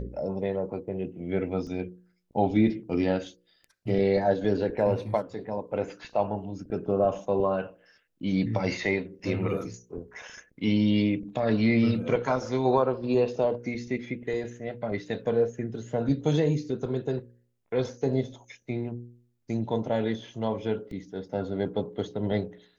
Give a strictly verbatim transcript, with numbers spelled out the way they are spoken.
adorei a nota que tenho de ver fazer, ouvir, aliás, que é às vezes aquelas Uhum. partes em que ela parece que está uma música toda a falar e pá, e cheia de É timbre. verdade. Isso. E pá, e, e por acaso eu agora vi esta artista e fiquei assim, epá, isto é, parece interessante. E depois é isto, eu também tenho, parece que tenho este gostinho de encontrar estes novos artistas, estás a ver, para depois também